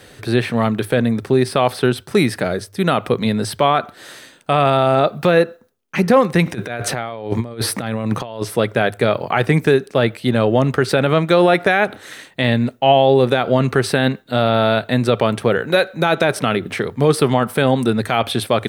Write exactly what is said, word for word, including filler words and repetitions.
position where I'm defending the police officers. Please, guys, do not put me in this spot. Uh, but I don't think that that's how most nine one one calls like that go. I think that, like, you know, one percent of them go like that, and all of that one percent uh, ends up on Twitter. That, that That's not even true. Most of them aren't filmed, and the cops just fucking